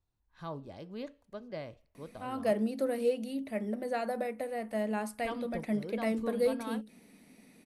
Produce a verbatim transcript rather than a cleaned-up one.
hầu giải quyết vấn đề của tội हाँ, lỗi। गर्मी तो रहेगी, ठंड में ज्यादा बेटर रहता है। लास्ट टाइम तो मैं ठंड के टाइम पर गई थी।